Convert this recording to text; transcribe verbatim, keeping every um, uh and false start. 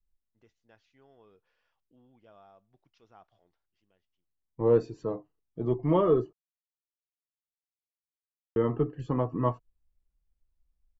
Une destination euh, où il y a beaucoup de choses à apprendre, j'imagine. Ouais, c'est ça. Et donc moi, euh, un peu plus à ma, ma